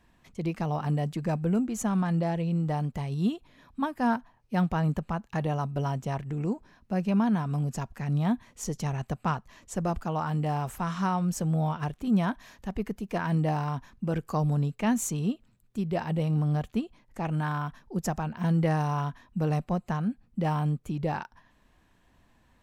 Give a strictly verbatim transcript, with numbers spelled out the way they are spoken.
Jadi kalau Anda juga belum bisa Mandarin dan Tai, maka yang paling tepat adalah belajar dulu bagaimana mengucapkannya secara tepat. Sebab kalau Anda faham semua artinya, tapi ketika Anda berkomunikasi, tidak ada yang mengerti karena ucapan Anda belepotan dan tidak